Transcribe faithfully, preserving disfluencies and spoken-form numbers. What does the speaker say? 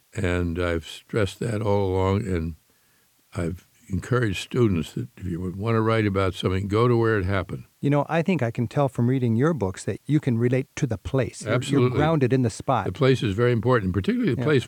And I've stressed that all along, and I've encouraged students that if you want to write about something, go to where it happened. You know, I think I can tell from reading your books that you can relate to the place. Absolutely. You're, you're grounded in the spot. The place is very important, particularly the yeah. place